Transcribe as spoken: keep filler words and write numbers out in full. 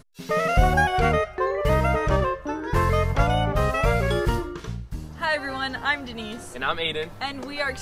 Hi everyone, I'm Denise. And I'm Aiden. And we are